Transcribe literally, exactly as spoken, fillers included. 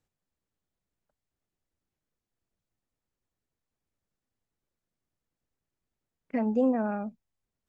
肯定啊。